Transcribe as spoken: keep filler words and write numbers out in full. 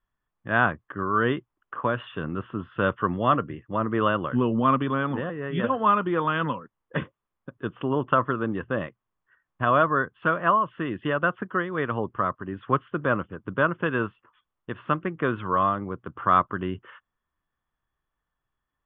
Yeah, great question. This is uh, from Wannabe, Wannabe Landlord. A little Wannabe Landlord. Yeah, yeah, yeah. You don't want to be a landlord. It's a little tougher than you think. However, so L L Cs, yeah, that's a great way to hold properties. What's the benefit? The benefit is if something goes wrong with the property,